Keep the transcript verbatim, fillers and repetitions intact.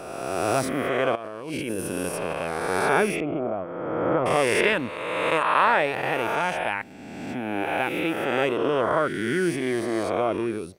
Uh, forget about our own businesses. I was thinking about and I had a flashback to that fateful night at Miller Park years and years and years ago. I believe it was